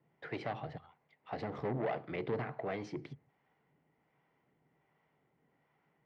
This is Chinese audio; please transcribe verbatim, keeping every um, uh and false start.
推销好像好像和我没多大关系。